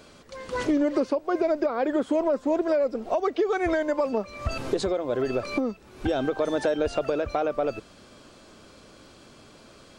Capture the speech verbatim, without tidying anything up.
यिनीहरू त सबैजना त्यो हाँडीको स्वरमा स्वर मिलाएर छन्। अब के गर्ने नयाँ नेपालमा? यसो गरौँ घरबेटी बा, यो हाम्रो कर्मचारीलाई सबैलाई पाला पाला